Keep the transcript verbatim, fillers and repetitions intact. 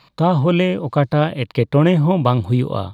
ᱛᱟᱦᱚᱞᱮ ᱚᱠᱟᱴᱟᱜ ᱮᱴᱠᱮᱴᱚᱲᱮ ᱦᱚᱸ ᱵᱟᱝ ᱦᱩᱭᱩᱜᱼᱟ ᱾